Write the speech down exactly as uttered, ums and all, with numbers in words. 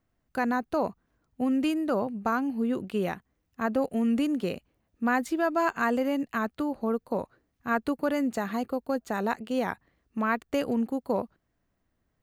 ᱠᱟᱱᱟᱛᱚ ᱩᱱᱫᱤᱱ ᱫᱚ ᱵᱟᱝ ᱦᱩᱭᱩᱜ ᱜᱮᱭᱟ ᱟᱫᱚ ᱩᱱᱫᱤᱱ ᱜᱮ ᱢᱟᱺᱡᱷᱤ ᱵᱟᱵᱟ ᱟᱞᱮᱨᱮᱱ ᱟᱹᱛᱩ ᱦᱚᱲᱠᱚ ᱟᱹᱛᱩ ᱠᱚᱨᱮᱱ ᱡᱟᱦᱟᱸᱭ ᱠᱚᱠᱚ ᱪᱟᱞᱟᱜ ᱜᱮᱭᱟ ᱢᱟᱴᱷᱛᱮ ᱩᱱᱠᱩ ᱠᱚ